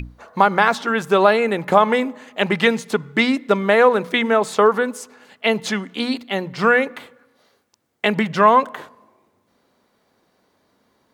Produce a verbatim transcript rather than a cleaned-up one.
My master is delaying in coming, and begins to beat the male and female servants, and to eat and drink and be drunk.